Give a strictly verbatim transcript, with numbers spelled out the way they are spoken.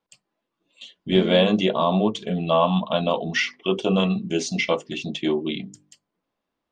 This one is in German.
Wir wählen die Armut im Namen einer umstrittenen wissenschaftlichen Theorie.